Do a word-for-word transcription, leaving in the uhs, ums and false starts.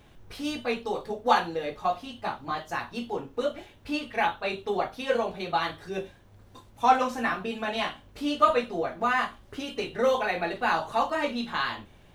พี่ไปตรวจทุกวันเลยพอพี่กลับมาจากญี่ปุ่นปุ๊บพี่กลับไปตรวจที่โรงพยาบาลคือพอลงสนามบินมาเนี่ยพี่ก็ไปตรวจว่าพี่ติดโรคอะไรมาหรือเปล่าเขาก็ให้พี่ผ่าน